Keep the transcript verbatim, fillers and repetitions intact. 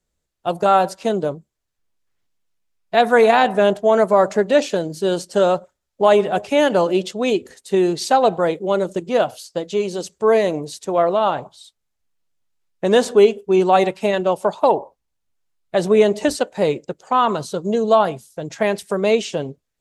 of God's kingdom. Every Advent, one of our traditions is to light a candle each week to celebrate one of the gifts that Jesus brings to our lives. And this week, we light a candle for hope as we anticipate the promise of new life and transformation